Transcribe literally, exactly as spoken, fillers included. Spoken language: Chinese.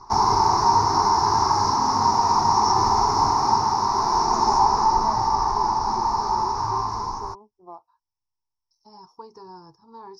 是吧？哎，会的，他们而